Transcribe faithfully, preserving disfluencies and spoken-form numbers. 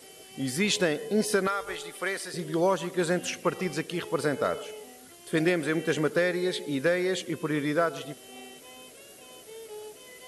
Existem insanáveis diferenças ideológicas entre os partidos aqui representados. Defendemos em muitas matérias, ideias e prioridades diferentes.